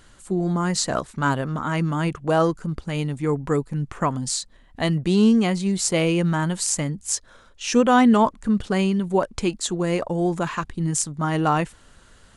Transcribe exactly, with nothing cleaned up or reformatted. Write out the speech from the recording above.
For myself, madam, I might well complain of your broken promise, and being, as you say, a man of sense, should I not complain of what takes away all the happiness of my life?